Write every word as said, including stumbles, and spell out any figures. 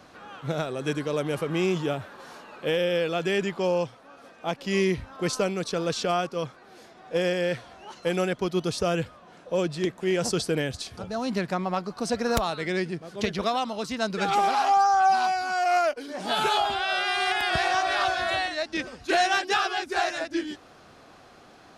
La dedico alla mia famiglia e la dedico a chi quest'anno ci ha lasciato e, e non è potuto stare oggi qui a sostenerci. Abbiamo vinto il campo, ma cosa credevate? Che, cioè, giocavamo così tanto per giocare? Ce ne andiamo in Serie D!